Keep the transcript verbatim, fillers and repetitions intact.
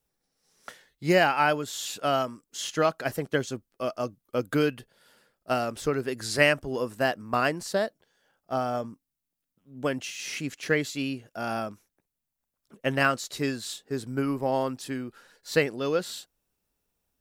Yeah, I was um, struck. I think there's a a, a good um, sort of example of that mindset um, when Chief Tracy um, announced his his move on to Saint Louis.